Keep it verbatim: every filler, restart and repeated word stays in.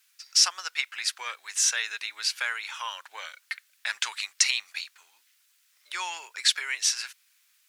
Some of the people he's worked with say that he was very hard work. I'm talking team people. Your experiences of